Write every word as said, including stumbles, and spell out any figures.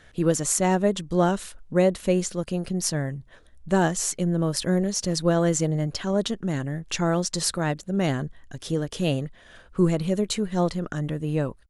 He was a savage, bluff, red-faced-looking concern. Thus, in the most earnest as well as in an intelligent manner, Charles described the man, Aquila Cain, who had hitherto held him under the yoke.